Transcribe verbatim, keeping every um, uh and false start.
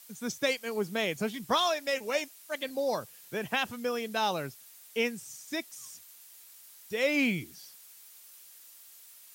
since the statement was made. So she probably made way freaking more than half a million dollars in six days.